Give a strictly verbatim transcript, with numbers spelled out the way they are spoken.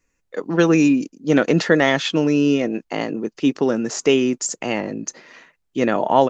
really, you know, internationally and and with people in the States and, you know, all